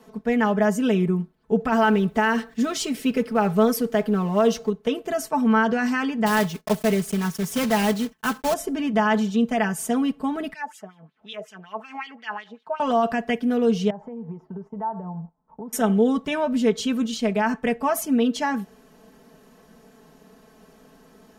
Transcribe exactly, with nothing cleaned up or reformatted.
Penal brasileiro. O parlamentar justifica que o avanço tecnológico tem transformado a realidade, oferecendo à sociedade a possibilidade de interação e comunicação. E essa nova realidade coloca a tecnologia a serviço do cidadão. O SAMU tem o objetivo de chegar precocemente à